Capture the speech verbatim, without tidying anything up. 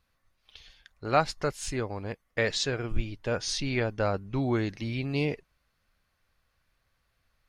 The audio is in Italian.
La stazione è servita sia da due linee